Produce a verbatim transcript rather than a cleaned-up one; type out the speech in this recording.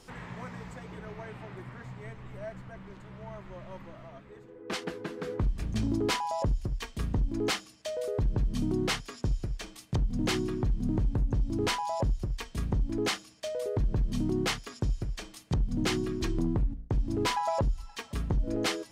One is taking away from the Christianity aspect into more of a, of a uh,